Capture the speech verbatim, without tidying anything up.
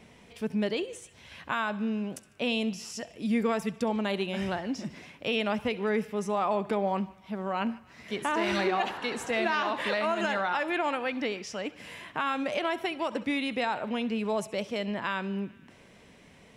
with middies, um, and you guys were dominating England, and I think Ruth was like, oh, go on, have a run. Get Stanley uh, off, get Stanley nah, off, Langdon, you're up. I went on at Wingdee, actually. Um, and I think what the beauty about Wingdee was back in um,